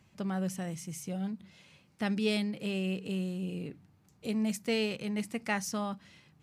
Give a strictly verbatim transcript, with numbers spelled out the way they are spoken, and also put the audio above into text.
tomado esa decisión. También eh, eh, en, este, en este caso,